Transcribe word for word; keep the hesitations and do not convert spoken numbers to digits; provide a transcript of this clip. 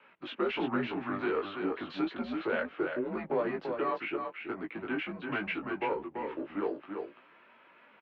The special reason for this will consist in the fact that only by its adoption can the conditions mentioned above be fulfilled.